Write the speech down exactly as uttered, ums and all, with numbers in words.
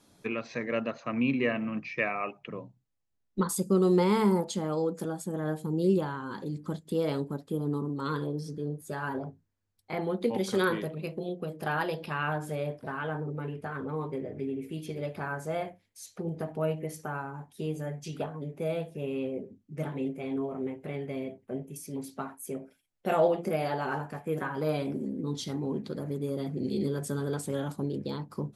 Della Sagrada Famiglia non c'è altro. Ma secondo me, cioè, oltre alla Sagrada Famiglia, il quartiere è un quartiere normale, residenziale. È molto Ho impressionante capito. perché comunque tra le case, tra la normalità, no, del- degli edifici, delle case, spunta poi questa chiesa gigante che veramente è enorme, prende tantissimo spazio. Però oltre alla, alla cattedrale non c'è molto da vedere quindi nella zona della Sagrada Famiglia, ecco.